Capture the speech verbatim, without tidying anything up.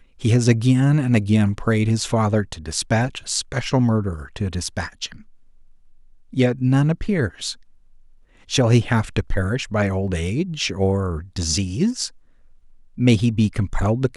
He has again and again prayed his father to dispatch a special murderer to dispatch him. Yet none appears. Shall he have to perish by old age or disease? May he be compelled to